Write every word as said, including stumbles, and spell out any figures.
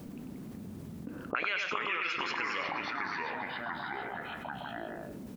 А я что только что сказал?